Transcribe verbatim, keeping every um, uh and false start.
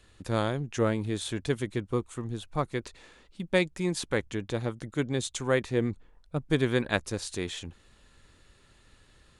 Time, drawing his certificate book from his pocket, he begged the inspector to have the goodness to write him a bit of an attestation.